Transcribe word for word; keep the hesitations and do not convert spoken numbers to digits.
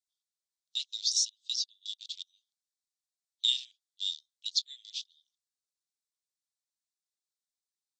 Like there's some physical wall between you. Yeah, well, that's where emotional.